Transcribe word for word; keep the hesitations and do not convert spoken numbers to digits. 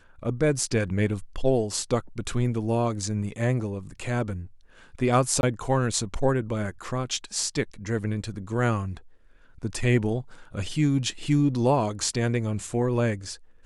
A bedstead made of poles stuck between the logs in the angle of the cabin, the outside corner supported by a crotched stick driven into the ground. The table, a huge hewed log standing on four legs,